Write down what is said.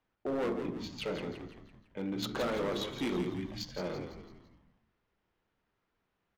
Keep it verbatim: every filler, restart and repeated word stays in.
all its strength, and the sky was filled with stars.